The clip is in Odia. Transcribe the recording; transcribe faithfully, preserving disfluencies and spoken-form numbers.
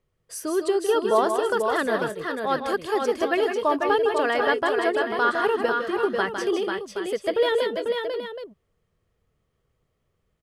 ସୁଯୋଗ୍ୟ ବସ୍‌ଙ୍କ ସ୍ଥାନରେ ଅଧ୍ୟକ୍ଷ ଯେତେବେଳେ କମ୍ପାନୀ ଚଳାଇବା ପାଇଁ ଜଣେ ବାହାର ବ୍ୟକ୍ତିକୁ ବାଛିଲେ, ସେତେବେଳେ ଆମେ